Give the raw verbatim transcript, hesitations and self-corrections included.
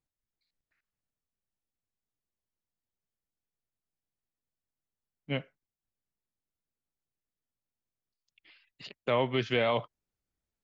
Ja. Ich glaube, ich wäre auch